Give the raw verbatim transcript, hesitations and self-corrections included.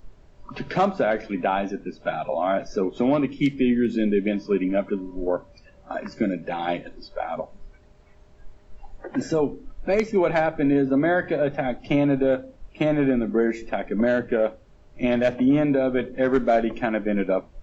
Tecumseh actually dies at this battle. All right, so so one of the key figures in the events leading up to the war uh, is going to die at this battle. And so basically, what happened is America attacked Canada, Canada and the British attacked America, and at the end of it, everybody kind of ended up